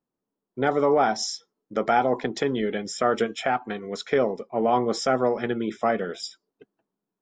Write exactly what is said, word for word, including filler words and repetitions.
Nevertheless, the battle continued and Sergeant Chapman was killed along with several enemy fighters.